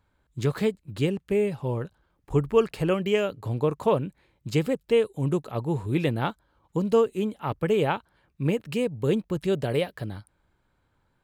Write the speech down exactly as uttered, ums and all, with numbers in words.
ᱡᱚᱠᱷᱮᱡ ᱜᱮᱞ ᱯᱮ ᱦᱚᱲ ᱯᱷᱩᱴᱵᱚᱞ ᱠᱷᱮᱞᱳᱰᱤᱭᱟᱹ ᱜᱷᱚᱸᱜᱚᱨ ᱠᱷᱚᱱ ᱡᱮᱣᱮᱫ ᱛᱮ ᱩᱰᱩᱠ ᱟᱹᱜᱩ ᱦᱩᱭ ᱞᱮᱱᱟ ᱩᱱᱫᱚ ᱤᱧ ᱟᱯᱲᱮᱭᱟᱜ ᱢᱮᱫ ᱜᱮ ᱵᱟᱹᱧ ᱯᱟᱹᱛᱭᱟᱹᱣ ᱫᱟᱲᱮᱭᱟᱜ ᱠᱟᱱᱟ ᱾